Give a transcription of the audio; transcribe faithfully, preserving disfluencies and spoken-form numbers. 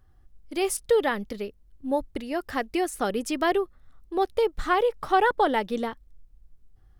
ରେଷ୍ଟୁରାଣ୍ଟରେ ମୋ' ପ୍ରିୟ ଖାଦ୍ୟ ସରିଯିବାରୁ ମୋତେ ଭାରି ଖରାପ ଲାଗିଲା।